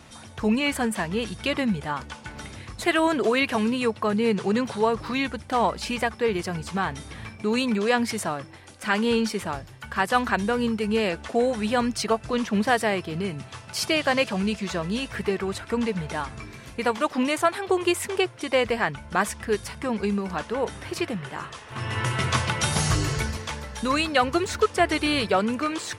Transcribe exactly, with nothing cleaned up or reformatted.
동일선상에 있게 됩니다. 새로운 오 일 격리 요건은 오는 구월 구일부터 시작될 예정이지만 노인 요양시설, 장애인 시설, 가정간병인 등의 고위험 직업군 종사자에게는 칠 일간의 격리 규정이 그대로 적용됩니다. 더불어 국내선 항공기 승객들에 대한 마스크 착용 의무화도 폐지됩니다. 노인 연금 수급자들이 연금 수,